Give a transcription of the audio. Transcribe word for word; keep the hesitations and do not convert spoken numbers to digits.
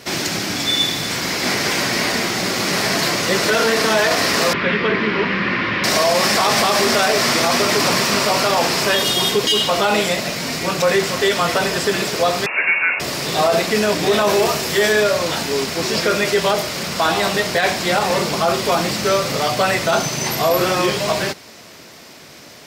एक डर रहता है कहीं पर भी हो और साफ साफ होता है। यहाँ पर तो कमिश्नर साहब का ऑफिस है, उसको कुछ पता नहीं है, वो बड़े छोटे मानता नहीं जैसे मेरी शुरुआत में आ, लेकिन वो ना हो ये कोशिश करने के बाद पानी हमने पैक किया और बाहर उसको आने का रास्ता नहीं था और अपने